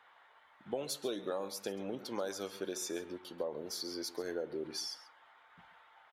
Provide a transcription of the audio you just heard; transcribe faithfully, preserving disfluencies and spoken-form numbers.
Bons playgrounds têm muito mais a oferecer do que balanços e escorregadores.